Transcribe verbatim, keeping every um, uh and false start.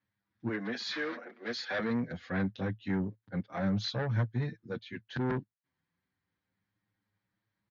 We miss you and miss having a friend like you, and I am so happy that you two